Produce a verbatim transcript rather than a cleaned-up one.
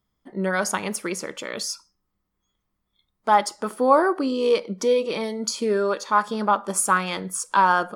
neuroscience researchers. But before we dig into talking about the science of